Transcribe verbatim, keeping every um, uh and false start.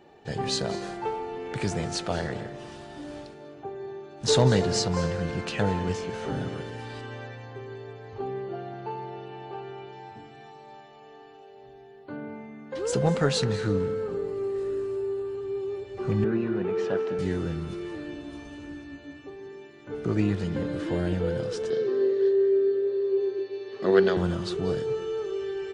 at yourself because they inspire you. A soulmate is someone who you carry with you forever. It's the one person who who knew you and accepted you and believed in you before anyone else did, or when no one else would.